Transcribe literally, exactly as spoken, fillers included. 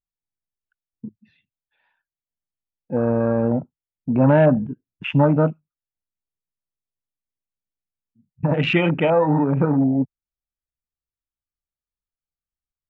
آه جماد شنايدر. شركة و... و...